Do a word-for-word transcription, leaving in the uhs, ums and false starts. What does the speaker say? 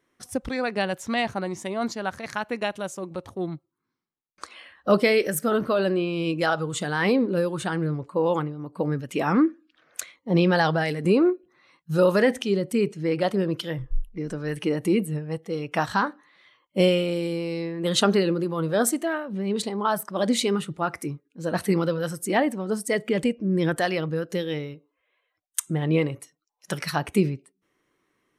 תספרי רגע על עצמך, על הניסיון שלך, איך את הגעת לעסוק בתחום? אוקיי, אז קודם כל אני גרה בירושלים, לא ירושלים במקור, אני במקור מבת ים. אני אימא לארבעה ילדים, ועובדת קהילתית, והגעתי במקרה להיות עובדת קהילתית, זה באמת uh, ככה. Uh, נרשמתי ללימודים באוניברסיטה, ואמא שלי אמרה, אז כבר עדיף שיהיה משהו פרקטי. אז הלכתי ללמוד עבודה סוציאלית, ועבודה סוציאלית קהילתית נראתה לי הרבה יותר uh, מעניינת, יותר ככה אקטיבית.